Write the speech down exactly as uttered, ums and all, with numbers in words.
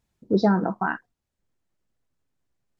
图像的话，